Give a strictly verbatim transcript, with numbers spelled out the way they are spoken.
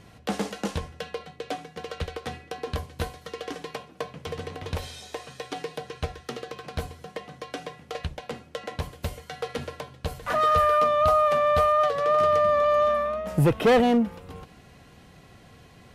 וקרן